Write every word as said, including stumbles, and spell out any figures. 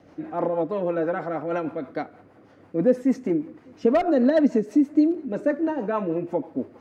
الربطوه ولا ترخرخ ولا مفكة. وده السيستم. شبابنا اللابس السيستم مسكنا قاموا هم فكوا.